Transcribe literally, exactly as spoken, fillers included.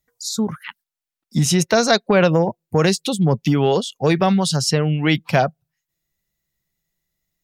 surjan. Y si estás de acuerdo, por estos motivos, hoy vamos a hacer un recap